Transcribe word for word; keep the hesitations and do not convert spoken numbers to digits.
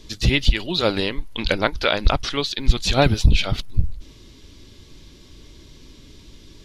Universität Jerusalem und erlangte einen Abschluss in Sozialwissenschaften.